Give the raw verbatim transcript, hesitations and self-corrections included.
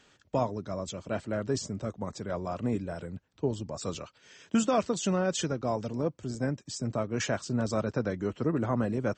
Bağlı qalacaq, rəflərdə istintaq materiallarını illərin tozu basacaq. Düzdür, artıq cinayət işi də qaldırılıb, prezident istintaqı şəxsi nəzarətə də götürüb, İlham Əliyev